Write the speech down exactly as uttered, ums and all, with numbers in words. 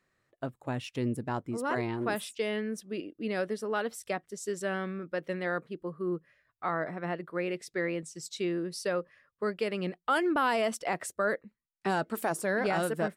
of questions about these a lot brands. Of questions. We, you know, there's a lot of skepticism, but then there are people who are have had great experiences too. So we're getting an unbiased expert. Uh, professor yes, of prof-